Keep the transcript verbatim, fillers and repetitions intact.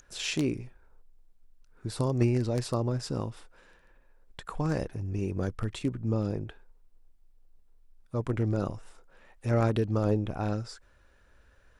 It's she, who saw me as I saw myself, to quiet in me my perturbed mind, opened her mouth, ere I did mind to ask,